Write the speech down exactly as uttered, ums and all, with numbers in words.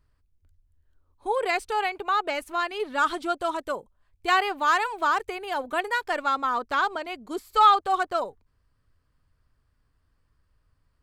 હું રેસ્ટોરન્ટમાં બેસવાની રાહ જોતો હતો ત્યારે વારંવાર તેની અવગણના કરવામાં આવતા મને ગુસ્સો આવતો હતો.